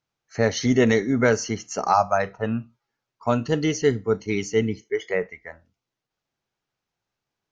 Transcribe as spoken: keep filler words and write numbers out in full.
Verschiedene Übersichtsarbeiten konnten diese Hypothese nicht bestätigen.